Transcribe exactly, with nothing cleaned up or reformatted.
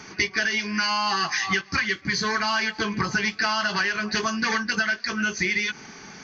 കരയുന്ന എത്ര എപ്പിസോഡായിട്ടും പ്രസവിക്കാതെ വയറം ചുമന്നുകൊണ്ട് നടക്കുന്ന സീരിയൽ